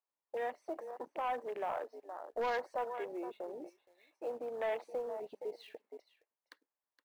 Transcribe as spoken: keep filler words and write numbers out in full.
There are six tahsilas, or subdivisions, in the Narsingdi district.